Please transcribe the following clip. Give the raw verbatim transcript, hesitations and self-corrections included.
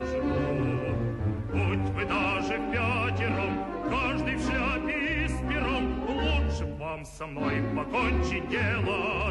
Хоть вы даже впятером, каждый в шляпе и с пером, лучше вам со мной покончить дело.